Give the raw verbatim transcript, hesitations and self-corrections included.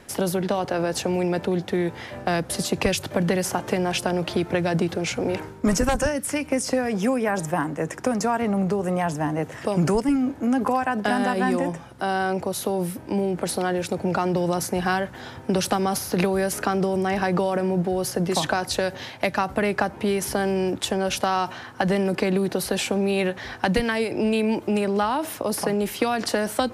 rezultateve që mujnë me tullë ty psikikisht përderisa ti nashta nuk i përgatitur shumë mirë. Megjithatë, e ceket që ju jashtë vendit, këto ngjarje nuk ndodhin jashtë vendit. Ndodhin në garat brenda vendit? Jo, në Kosovë mu personalisht nuk më ka ndodhur asnjëherë, ndoshta mas lojës ka ndodhur ndonjë hajgare më bo se diçka që e ka prekat pjesën që ndoshta adin nuk e lut ose shumë mirë, adin një një llaf ose një fjalë që thot